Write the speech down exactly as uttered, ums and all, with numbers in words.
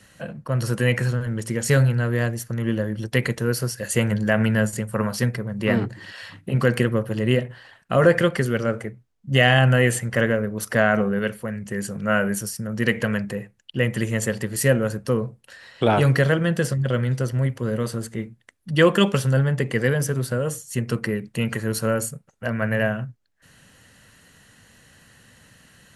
Cuando se tenía que hacer una investigación y no había disponible la biblioteca y todo eso, se hacían en láminas de información que vendían Mm, en cualquier papelería. Ahora creo que es verdad que ya nadie se encarga de buscar o de ver fuentes o nada de eso, sino directamente la inteligencia artificial lo hace todo. Y claro. aunque realmente son herramientas muy poderosas que yo creo personalmente que deben ser usadas, siento que tienen que ser usadas de manera